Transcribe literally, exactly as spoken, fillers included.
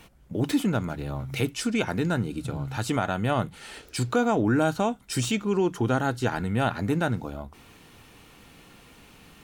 못 해준단 말이에요. 대출이 안 된다는 얘기죠. 음. 다시 말하면 주가가 올라서 주식으로 조달하지 않으면 안 된다는 거예요.